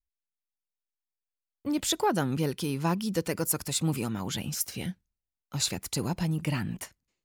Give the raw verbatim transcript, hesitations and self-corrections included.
Nie przykładam wielkiej wagi do tego, co ktoś mówi o małżeństwie, oświadczyła pani Grant.